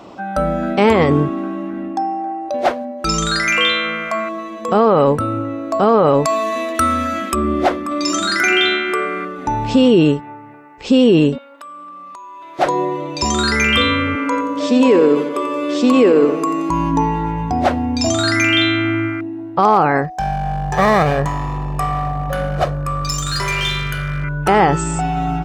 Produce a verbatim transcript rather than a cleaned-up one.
N O O P P Q Q R R S